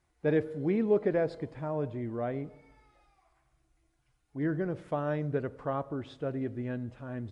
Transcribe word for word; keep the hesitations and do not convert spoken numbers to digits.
that if we look at eschatology right, we are going to find that a proper study of the end times